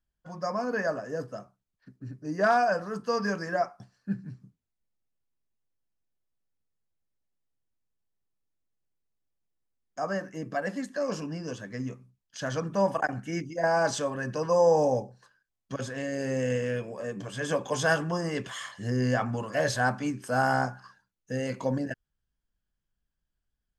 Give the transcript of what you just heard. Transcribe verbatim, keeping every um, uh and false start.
puta madre y ala, ya está. Y ya el resto Dios dirá. A ver, eh, parece Estados Unidos aquello. O sea, son todo franquicias, sobre todo, pues, eh, eh, pues eso, cosas muy, pah, eh, hamburguesa, pizza, eh, comida.